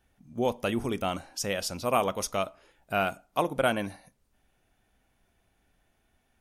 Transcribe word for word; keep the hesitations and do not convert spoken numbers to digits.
vuotta juhlitaan C S:n saralla, koska ää, alkuperäinen